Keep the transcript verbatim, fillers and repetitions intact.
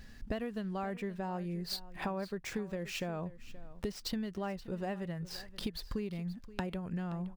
Better than larger values, however true their show. This timid life of evidence keeps pleading, I don't know.